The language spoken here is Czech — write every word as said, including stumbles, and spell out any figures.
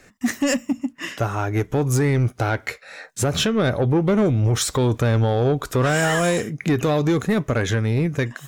Tak, je podzim, tak začneme obľúbenou mužskou témou, ktorá je ale, je to audiokniha pre ženy, tak